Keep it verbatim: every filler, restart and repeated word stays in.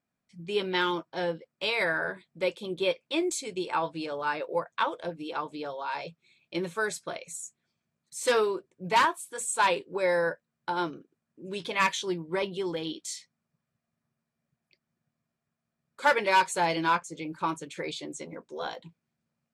the amount of air that can get into the alveoli or out of the alveoli in the first place. So that's the site where um, we can actually regulate carbon dioxide and oxygen concentrations in your blood.